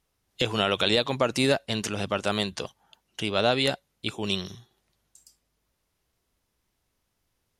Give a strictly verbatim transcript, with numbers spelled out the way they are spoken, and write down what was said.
Es una localidad compartida entre los departamentos Rivadavia y Junín.